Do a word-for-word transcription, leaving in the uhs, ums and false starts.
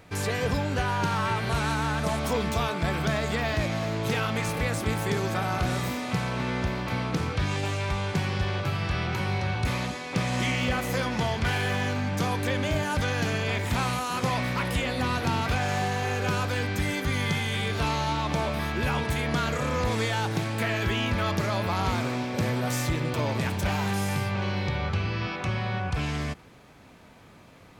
Segunda mano junto al Mervelle y a mis pies mi ciudad. Y hace un momento que me ha dejado aquí en la ladera del Tibidabo la última rubia que vino a probar el asiento de atrás.